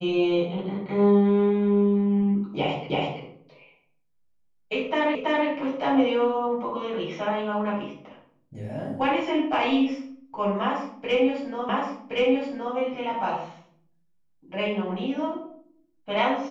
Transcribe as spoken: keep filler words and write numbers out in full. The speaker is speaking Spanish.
Eh, eh, eh, mm, ya este, ya este. Esta, esta respuesta me dio un poco de risa, ahí va una pista. ¿Ya? ¿Cuál es el país con más premios, no, más premios Nobel de la Paz? ¿Reino Unido, Francia?